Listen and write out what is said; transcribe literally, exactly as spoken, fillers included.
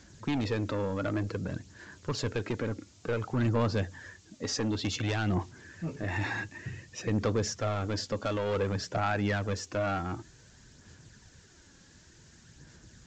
Qui mi sento veramente bene, forse perché per, per alcune cose, essendo siciliano, eh, sento questa, questo calore, quest'aria, questa